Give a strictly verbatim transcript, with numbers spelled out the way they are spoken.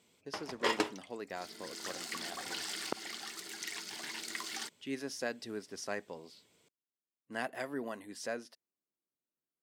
This is a reading from the Holy Gospel according to Matthew. Jesus said to his disciples, "Not everyone who says to